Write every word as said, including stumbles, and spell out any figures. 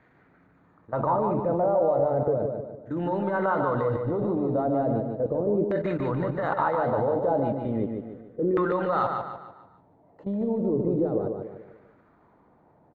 Lagongi Tamara or Lumomia Lado, Nudu Damiani, the Goni Pettingo, Netta Aya, the Hojani T V, Mulonga, Kiyu Tujava.